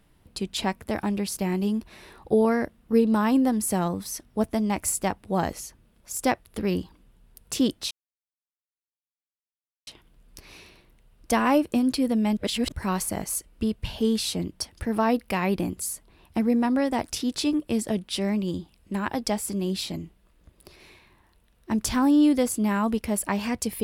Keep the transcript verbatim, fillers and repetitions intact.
to check their understanding or remind themselves what the next step was. Step three, teach. Dive into the mentorship process, be patient, provide guidance, and remember that teaching is a journey, not a destination. I'm telling you this now because I had to